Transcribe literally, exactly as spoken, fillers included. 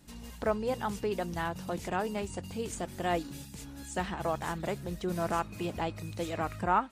ប្រមានអំពីដំណើរថយក្រោយនៃសិទ្ធិស្ត្រីសហរដ្ឋអាមេរិកបញ្ជូនរដ្ឋពីដៃគំនិតរដ្ឋក្រោះ